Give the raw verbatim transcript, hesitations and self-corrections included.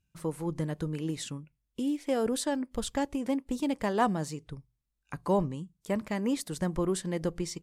φοβούνται να του μιλήσουν ή θεωρούσαν πως κάτι δεν πήγαινε καλά μαζί του. Ακόμη κι αν κανείς τους δεν μπορούσε να εντοπίσει